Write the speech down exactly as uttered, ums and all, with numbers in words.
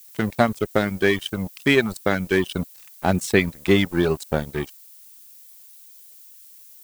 Action Cancer Foundation, Clean's Foundation and Saint Gabriel's Foundation.